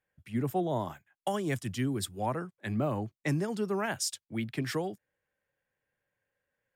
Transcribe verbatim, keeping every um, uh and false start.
beautiful lawn. All you have to do is water and mow, and they'll do the rest. Weed control,